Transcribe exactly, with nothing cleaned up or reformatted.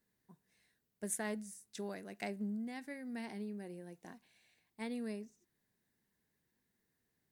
besides Joy. Like, I've never met anybody like that. Anyways,